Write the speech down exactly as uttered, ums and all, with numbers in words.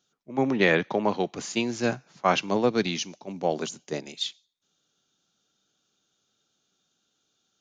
Uma mulher com uma roupa cinza faz malabarismo com bolas de ténis.